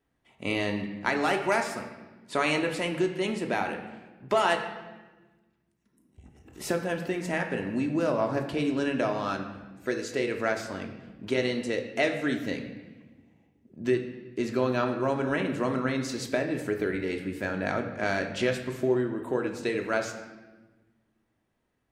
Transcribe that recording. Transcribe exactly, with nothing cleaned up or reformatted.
And I like wrestling, so I end up saying good things about it. But sometimes things happen, and we will. I'll have Katie Linendahl on for the State of Wrestling, get into everything that is going on with Roman Reigns. Roman Reigns suspended for thirty days, we found out, uh, just before we recorded State of Wrestling.